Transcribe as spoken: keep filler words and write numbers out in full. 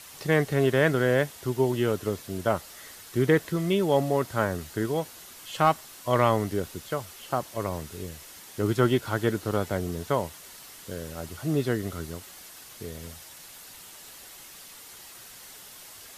텐텐일의 노래 두 곡 이어 들었습니다. Do That To Me One More Time 그리고 Shop Around 였었죠. Shop Around. 예. 여기저기 가게를 돌아다니면서 예, 아주 합리적인 가격. 예.